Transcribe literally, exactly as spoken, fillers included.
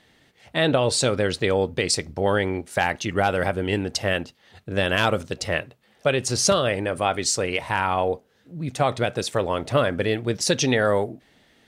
And also there's the old basic boring fact, you'd rather have him in the tent than out of the tent. But it's a sign of obviously how, we've talked about this for a long time, but in, with such a narrow